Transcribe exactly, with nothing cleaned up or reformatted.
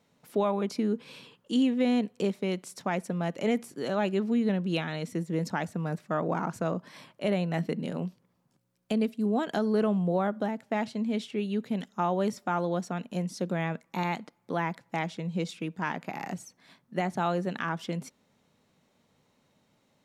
forward to, even if it's twice a month. And it's like, if we're going to be honest, it's been twice a month for a while, so it ain't nothing new. And if you want a little more Black Fashion History, you can always follow us on Instagram at Black Fashion History Podcast. That's always an option.